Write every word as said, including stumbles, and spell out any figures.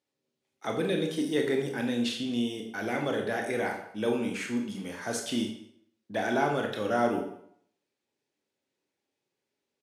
Abin da nake iya gani a nan shi ne alamar da'ira launin shuɗi mai haske da alamar tauraro.